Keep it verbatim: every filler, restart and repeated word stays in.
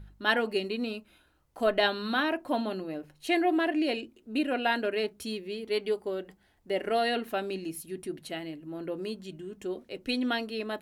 mar ogendini koda mar Commonwealth. Chenro mar liel biro landore T V, radio kod The Royal Family's YouTube channel mondo mi ji duto e piny mangima